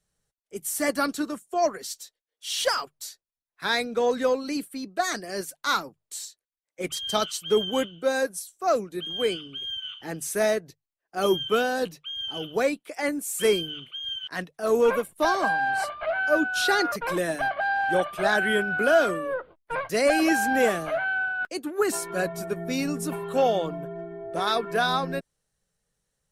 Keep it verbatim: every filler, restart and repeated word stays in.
It said unto the forest, "Shout! Hang all your leafy banners out." It touched the woodbird's folded wing, and said, "O bird, awake and sing." And o'er the farms, O chanticleer, your clarion blow, the day is near. It whispered to the fields of corn, "Bow down and